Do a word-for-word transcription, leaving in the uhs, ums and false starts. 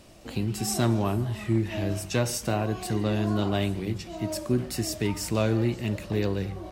Talking to someone who has just started to learn the language, it's good to speak slowly and clearly.